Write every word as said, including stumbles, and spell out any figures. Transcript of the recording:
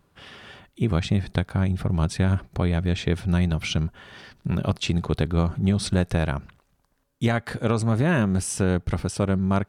I właśnie taka informacja pojawia się w najnowszym odcinku tego newslettera. Jak rozmawiałem z profesorem Markiem